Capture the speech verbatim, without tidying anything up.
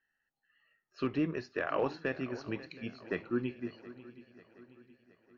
Zudem ist er auswärtiges Mitglied der Königl.